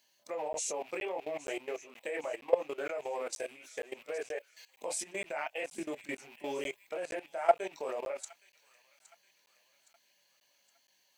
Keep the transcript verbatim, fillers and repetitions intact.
promosso un primo convegno sul tema Il mondo del lavoro e servizi alle imprese, possibilità e sviluppi futuri, presentato in collaborazione